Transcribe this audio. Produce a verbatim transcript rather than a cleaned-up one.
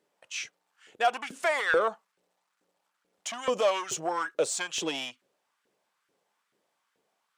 Now, to be fair, two of those were essentially